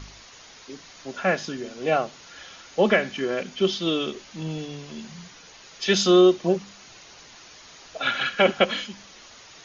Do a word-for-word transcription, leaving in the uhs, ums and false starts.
不太是原谅。我感觉就是，嗯，其实不。